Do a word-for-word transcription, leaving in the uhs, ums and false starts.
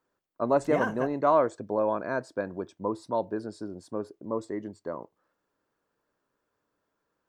Unless you have yeah, a million that... dollars to blow on ad spend, which most small businesses and most most agents don't.